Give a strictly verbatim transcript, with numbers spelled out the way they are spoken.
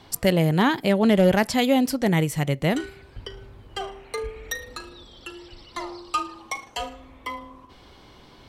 Astelehena, egunero irratsaioa entzuten ari zarete.